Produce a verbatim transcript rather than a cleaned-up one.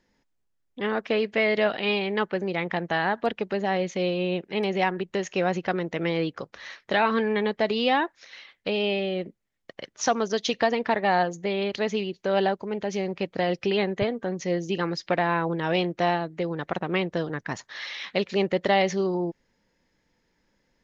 Ah, ok, Pedro, eh, no, pues mira, encantada porque pues a ese, en ese ámbito es que básicamente me dedico. Trabajo en una notaría, eh, somos dos chicas encargadas de recibir toda la documentación que trae el cliente, entonces digamos para una venta de un apartamento, de una casa. El cliente trae su